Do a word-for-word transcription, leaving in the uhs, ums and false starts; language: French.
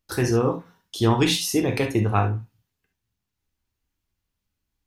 trésors qui enrichissaient la cathédrale.